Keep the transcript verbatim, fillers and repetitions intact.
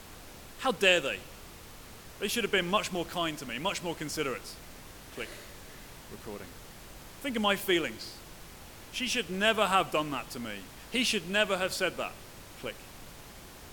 How dare they? They should have been much more kind to me, much more considerate. Click. Recording. Think of my feelings. She should never have done that to me. He should never have said that. Click.